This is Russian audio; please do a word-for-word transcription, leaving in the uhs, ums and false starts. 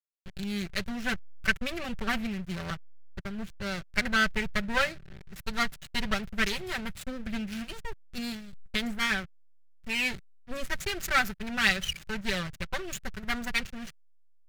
И это уже как минимум половина дела. Потому что, когда перед тобой сто двадцать четыре банки варенья на всю, блин, жизнь, и, я не знаю, ты не совсем сразу понимаешь, что делать. Я помню, что когда мы заканчивали